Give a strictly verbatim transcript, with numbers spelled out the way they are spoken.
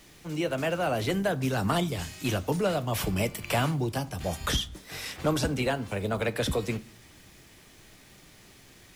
Un dia de merda a la gent de Vilamalla i la Pobla de Mafumet que han votat a Vox. No em sentiran, perquè no crec que escoltin